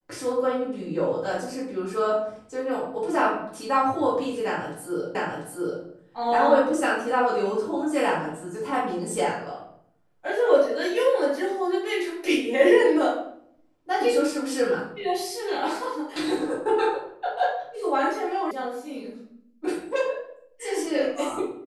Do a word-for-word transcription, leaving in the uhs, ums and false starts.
说关于旅游的，就是比如说，就是那种我不想提到货币这两个字，两个字，然后我也不哦，想提到流通这两个字，就太明显了。而且我觉得用了之后就变成别人的，那你说是不是嘛？这个是啊，这个完全没有这样性。就是对，